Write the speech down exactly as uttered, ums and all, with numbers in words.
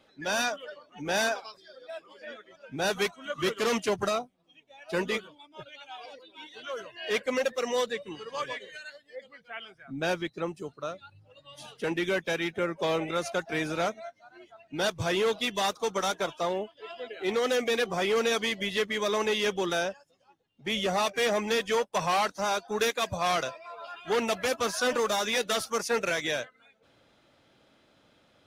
मैं मैं मैं विक, विक्रम चोपड़ा चंडीगढ़। एक मिनट प्रमोद, एक मिनट। मैं विक्रम चोपड़ा चंडीगढ़ टेरिटोरियल कांग्रेस का ट्रेजरर। मैं भाइयों की बात को बड़ा करता हूं। इन्होंने, मेरे भाइयों ने, अभी बीजेपी वालों ने ये बोला है भी यहाँ पे हमने जो पहाड़ था, कूड़े का पहाड़, वो नब्बे परसेंट उड़ा दिया, दस परसेंट रह गया है।